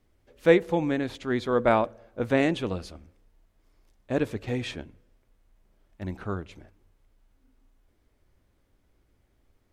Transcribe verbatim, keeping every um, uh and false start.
Faithful ministries are about evangelism, edification, and encouragement.